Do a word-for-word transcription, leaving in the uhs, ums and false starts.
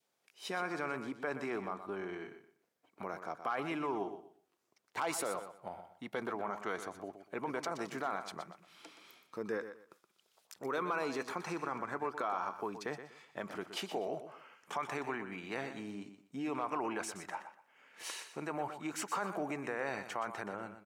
희한하게 저는 이 밴드의 음악을 뭐랄까 바이닐로 다 있어요. 어, 이 밴드를 워낙 좋아해서 뭐 앨범 몇 장 내지도 않았지만. 그런데 오랜만에 이제 턴테이블 한번 해볼까 하고 이제 앰프를 켜고 턴테이블 위에 이, 이 음악을 올렸습니다. 근데 뭐 익숙한 곡인데 저한테는